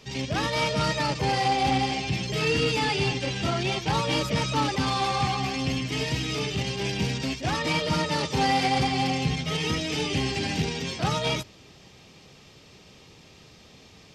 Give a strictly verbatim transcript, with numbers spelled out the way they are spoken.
daleko nowe, zwijają te twoje powietrze płoną. Daleko nowe, powietrze